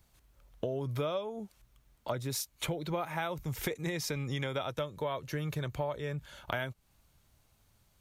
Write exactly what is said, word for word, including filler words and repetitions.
although I just talked about health and fitness and, you know, that I don't go out drinking and partying, I am